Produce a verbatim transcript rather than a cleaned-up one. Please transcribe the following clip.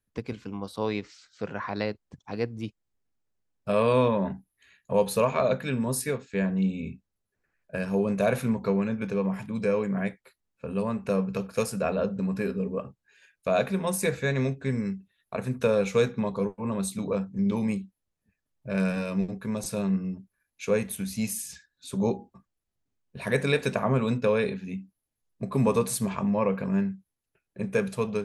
تاكل في المصايف، في الرحلات، الحاجات دي. اه، هو بصراحة أكل المصيف يعني، آه، هو أنت عارف المكونات بتبقى محدودة أوي معاك، فاللي هو أنت بتقتصد على قد ما تقدر بقى. فأكل المصيف يعني ممكن، عارف أنت، شوية مكرونة مسلوقة اندومي، آه ممكن مثلا شوية سوسيس سجق، الحاجات اللي هي بتتعمل وأنت واقف دي. ممكن بطاطس محمرة كمان. أنت بتفضل